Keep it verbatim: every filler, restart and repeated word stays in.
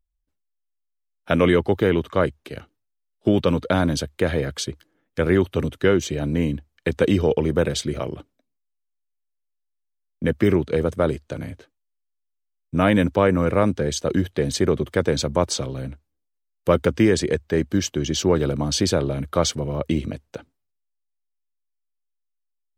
Hän oli jo kokeillut kaikkea, huutanut äänensä käheäksi ja riuhtanut köysiään niin, että iho oli vereslihalla. Ne pirut eivät välittäneet. Nainen painoi ranteista yhteen sidotut kätensä vatsalleen, vaikka tiesi, ettei pystyisi suojelemaan sisällään kasvavaa ihmettä.